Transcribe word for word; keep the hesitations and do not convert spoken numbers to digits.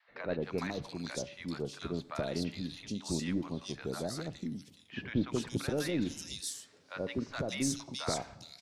cada dia mais comunicativas, transparentes, sintonia com a sociedade, é assim. Tem que se preza isso. Ela tem que saber escutar.